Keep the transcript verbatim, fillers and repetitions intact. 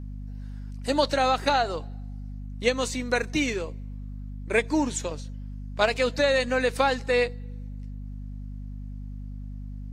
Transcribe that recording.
Hemos trabajado y hemos invertido recursos para que a ustedes no les falte